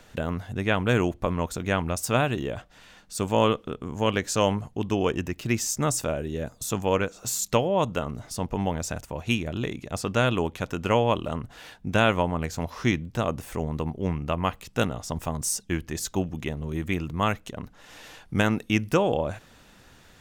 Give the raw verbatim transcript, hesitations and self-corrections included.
den, det gamla Europa men också gamla Sverige. Så var, var liksom, och då i det kristna Sverige så var det staden som på många sätt var helig. Alltså där låg katedralen, där var man liksom skyddad från de onda makterna som fanns ute i skogen och i vildmarken. Men idag,